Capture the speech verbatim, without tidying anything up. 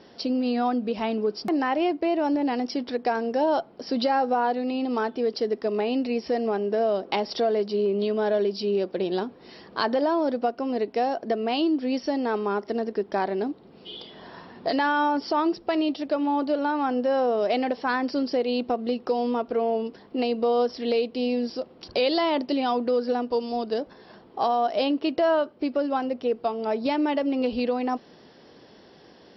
Me on behind woods. நிறைய பேர் வந்து நினைச்சிட்டு இருக்காங்க சுஜா வாருணின்னு மாத்தி வச்சதுக்கு மெயின் ரீசன் வந்து astrology, numerology அப்படிலாம். அதெல்லாம் ஒரு பக்கம் இருக்கு. The main reason நான் மாத்தினதுக்கு காரணம் நான் சாங்ஸ் பண்ணிட்டு இருக்கும் போதெல்லாம் வந்து என்னோட ஃபேன்ஸும் சரி பப்ளிக்கும் அப்புறம் நெய்பர்ஸ் ரிலேட்டிவ்ஸ் எல்லா இடத்துலையும் அவுட்டோர்ஸ்லாம் போகும்போது என்கிட்ட பீப்புள் வந்து கேட்பாங்க ஏன் மேடம் நீங்கள் ஹீரோயினா